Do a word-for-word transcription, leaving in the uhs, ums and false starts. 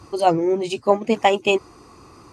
os alunos, de como tentar entender